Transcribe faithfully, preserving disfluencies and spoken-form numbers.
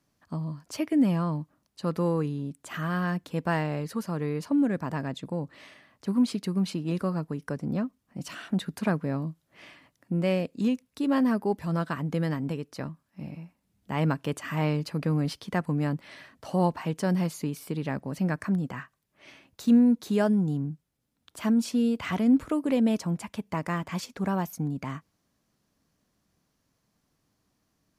어, 최근에요. 저도 이 자아 개발 소설을 선물을 받아가지고 조금씩 조금씩 읽어가고 있거든요. 참 좋더라고요. 근데 읽기만 하고 변화가 안 되면 안 되겠죠. 예, 나에 맞게 잘 적용을 시키다 보면 더 발전할 수 있으리라고 생각합니다. 김기현님, 잠시 다른 프로그램에 정착했다가 다시 돌아왔습니다.